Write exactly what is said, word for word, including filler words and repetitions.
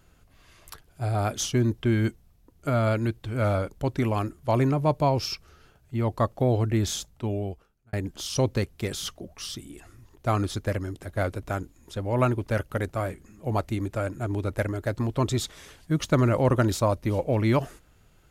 ää, syntyy ää, nyt ää, potilaan valinnanvapaus, joka kohdistuu näin sote-keskuksiin. Tämä on nyt se termi, mitä käytetään. Se voi olla niin kuin terkkari tai oma tiimi tai näin muuta termiä käytetään, mutta on siis yksi tämmöinen organisaatio-olio,